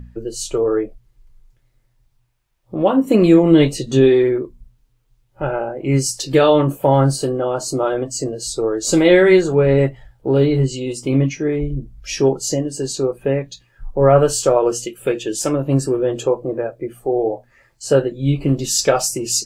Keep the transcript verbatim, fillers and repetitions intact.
of the story. One thing you'll need to do uh, is to go and find some nice moments in the story. Some areas where Lee has used imagery, short sentences to effect, or other stylistic features, some of the things that we've been talking about before, so that you can discuss this